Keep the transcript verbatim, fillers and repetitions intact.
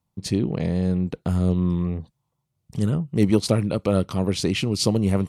to, and um, you know, maybe you'll start up a conversation with someone you haven't